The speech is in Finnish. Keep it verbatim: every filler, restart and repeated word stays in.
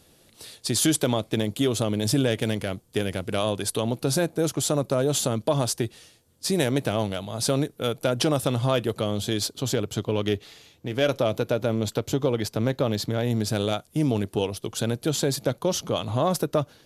Siis systemaattinen kiusaaminen, sille ei kenenkään tietenkään pidä altistua, mutta se, että joskus sanotaan jossain pahasti, siinä ei ole mitään ongelmaa. Se on tämä Jonathan Haidt, joka on siis sosiaalipsykologi, niin vertaa tätä tämmöistä psykologista mekanismia ihmisellä immuunipuolustukseen, että jos ei sitä koskaan haasteta,